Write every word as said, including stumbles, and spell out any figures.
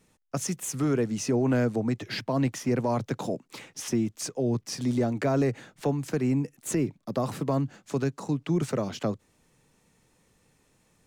Es sind zwei Revisionen, die mit Spannung erwarten kommen, sagt auch Lilian Galle vom Verein C, ein Dachverband der Kulturveranstaltungen.